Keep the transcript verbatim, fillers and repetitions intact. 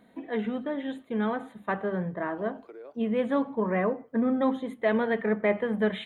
Ajuda a gestionar la safata d'entrada i desa el correu en un nou sistema de carpetes d'arxiu.